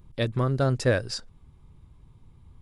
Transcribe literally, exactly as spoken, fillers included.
Edmond Dantes.